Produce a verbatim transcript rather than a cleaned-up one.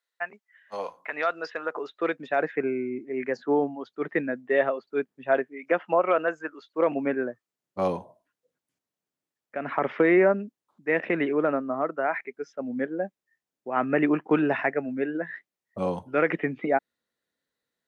يعني آه. كان يقعد مثلًا يقول لك أسطورة مش عارف ال الجاسوم، أسطورة النداهة، أسطورة مش عارف إيه، جه في مرّة نزّل أسطورة مُمِلّة. آه. كان حرفيًا داخل يقول أنا النهارده هاحكي قصة مُمِلّة، وعمّال يقول كل حاجة مُمِلّة، آه. لدرجة إن يعني